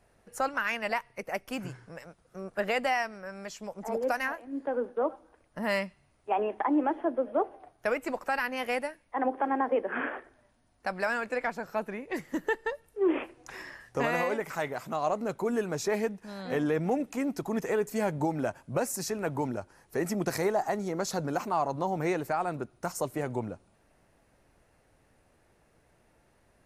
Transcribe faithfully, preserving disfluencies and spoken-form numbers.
اتصال معانا. لا اتاكدي غاده مش م... انت مقتنعه امتى بالظبط؟ ها يعني في انهي مشهد بالظبط؟ طب انت مقتنعه ان هي غاده؟ انا مقتنعه انها غاده. طب لو انا قلت لك عشان خاطري طب انا هقول لك حاجه، احنا عرضنا كل المشاهد اللي ممكن تكون اتقالت فيها الجمله بس شلنا الجمله، فانت متخيله انهي مشهد من اللي احنا عرضناهم هي اللي فعلا بتحصل فيها الجمله؟